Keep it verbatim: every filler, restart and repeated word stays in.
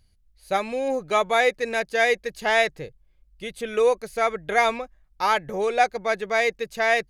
समूह गबैत नचैत छथि, किछु लोकसब ड्रम आ ढोलक बजबैत छथि।